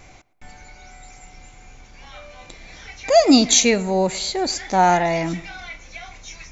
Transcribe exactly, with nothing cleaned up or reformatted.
да ничего все старое